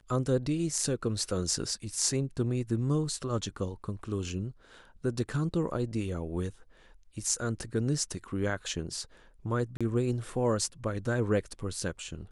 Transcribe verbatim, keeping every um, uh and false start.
Under these circumstances, it seemed to me the most logical conclusion that the counter idea with its antagonistic reactions might be reinforced by direct perception.